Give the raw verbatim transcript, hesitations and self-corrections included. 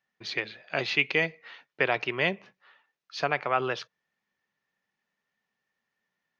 Així que, per a Quimet, s'han acabat les